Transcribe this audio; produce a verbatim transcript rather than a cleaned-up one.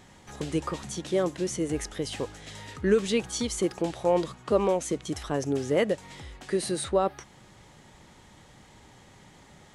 pour décortiquer un peu ces expressions. L'objectif, c'est de comprendre comment ces petites phrases nous aident, que ce soit